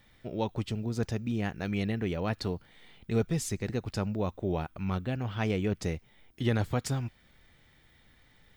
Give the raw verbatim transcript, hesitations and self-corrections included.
wa kuchunguza tabia na mienendo ya watu ni wepesi katika kutambua kuwa maagano haya yote yanafuata